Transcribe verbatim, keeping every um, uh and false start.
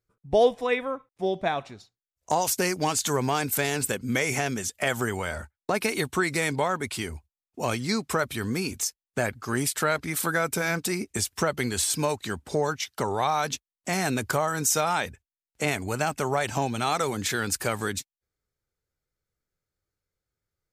Bold flavor, full pouches. Allstate wants to remind fans that mayhem is everywhere, like at your pregame barbecue. While you prep your meats, that grease trap you forgot to empty is prepping to smoke your porch, garage, and the car inside. And without the right home and auto insurance coverage,